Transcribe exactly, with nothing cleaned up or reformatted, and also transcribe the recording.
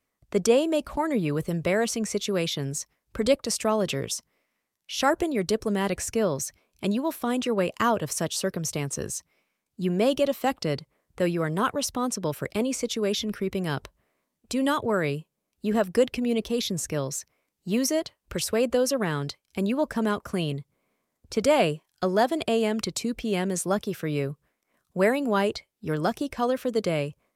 The day may corner you with embarrassing situations, predict astrologers. Sharpen your diplomatic skills, and you will find your way out of such circumstances. You may get affected, though you are not responsible for any situation creeping up. Do not worry. You have good communication skills. Use it, persuade those around, and you will come out clean. Today, eleven a m to two p m is lucky for you. Wearing white, your lucky color for the day,